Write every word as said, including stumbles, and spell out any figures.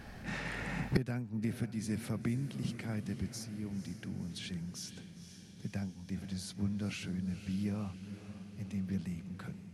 Wir danken dir für diese Verbindlichkeit der Beziehung, die du uns schenkst. Wir danken dir für dieses wunderschöne Wir, in dem wir leben können.